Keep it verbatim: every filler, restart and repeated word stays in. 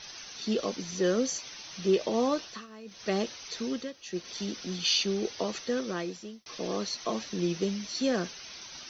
he observes they all tie back to the tricky issue of the rising cost of living here.